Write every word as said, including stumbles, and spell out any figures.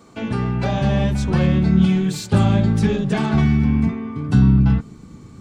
That's when you start to doubt.